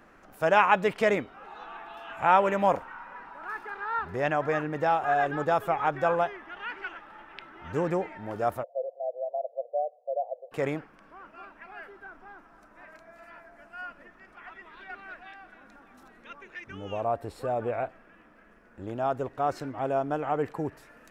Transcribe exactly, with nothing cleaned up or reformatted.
فلاح عبد الكريم حاول يمر بينه وبين المدا... المدافع عبد الله دودو مدافع فريق نادي أمانة بغداد. فلاح عبد الكريم المباراة السابعة لنادي القاسم على ملعب الكوت.